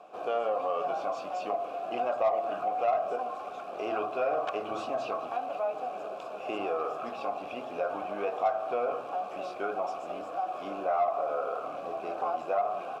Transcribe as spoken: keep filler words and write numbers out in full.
L'auteur de science-fiction, il n'a pas rompu le contact, et l'auteur est aussi un scientifique. Et euh, plus que scientifique, il a voulu être acteur, puisque dans ce livre, il a euh, été candidat